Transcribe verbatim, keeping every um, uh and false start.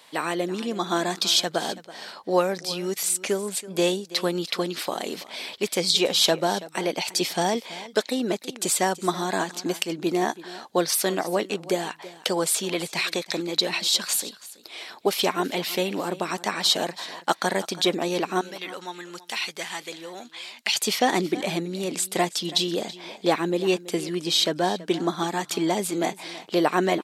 العالمي لمهارات الشباب World Youth Skills Day ألفين وخمسة وعشرين لتشجيع الشباب على الاحتفال بقيمة اكتساب مهارات مثل البناء والصنع والإبداع كوسيلة لتحقيق النجاح الشخصي. وفي عام ألفين وأربعة عشر أقرت الجمعية العامة للأمم المتحدة هذا اليوم احتفاء بالأهمية الاستراتيجية لعملية تزويد الشباب بالمهارات اللازمة للعمل